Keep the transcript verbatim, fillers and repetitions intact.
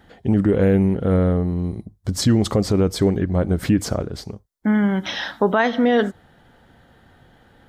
individuellen ähm, Beziehungskonstellationen eben halt eine Vielzahl ist. Ne? Mhm. Wobei ich mir